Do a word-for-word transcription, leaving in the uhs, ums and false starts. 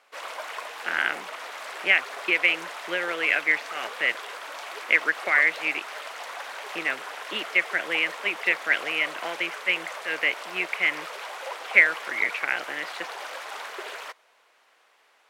Um, yeah, giving literally of yourself. It it requires you to, you know, eat differently and sleep differently and all these things so that you can care for your child. And it's just,